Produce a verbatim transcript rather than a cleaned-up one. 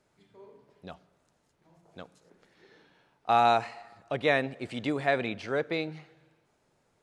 No. No. Uh, again, if you do have any dripping,